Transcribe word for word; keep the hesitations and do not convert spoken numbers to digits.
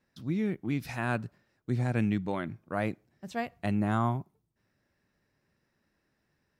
We we've had we've had a newborn, right? That's right. And now